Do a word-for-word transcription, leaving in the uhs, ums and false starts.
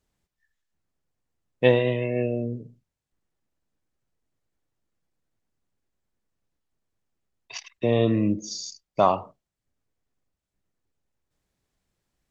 Eh, senza.